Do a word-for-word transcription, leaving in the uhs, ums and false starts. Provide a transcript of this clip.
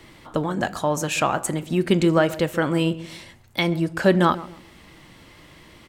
the one that calls the shots. And if you can do life differently and you could not